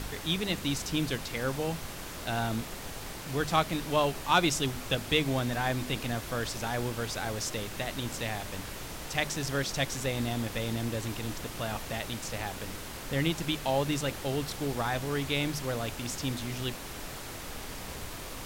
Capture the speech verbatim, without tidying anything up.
even if these teams are terrible, um, we're talking, well, obviously the big one that I'm thinking of first is Iowa versus Iowa State. That needs to happen. Texas versus Texas A and M. If A and M doesn't get into the playoff, that needs to happen. There need to be all these like old school rivalry games where like these teams usually